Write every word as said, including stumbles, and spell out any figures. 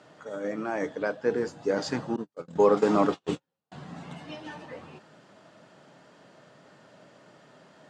La cadena de cráteres yace junto al borde norte.